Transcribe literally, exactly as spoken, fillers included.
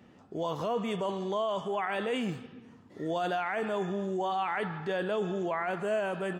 وغضب الله عليه ولعنه وأعد له عذابا